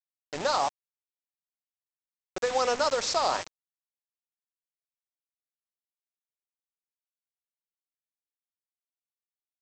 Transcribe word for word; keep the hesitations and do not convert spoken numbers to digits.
enough, but they want another sign.